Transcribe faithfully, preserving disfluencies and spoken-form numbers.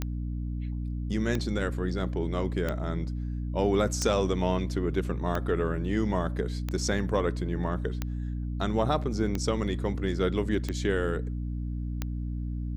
You mentioned there, for example, Nokia and, oh, let's sell them on to a different market or a new market, the same product to a new market. And what happens in so many companies, I'd love you to share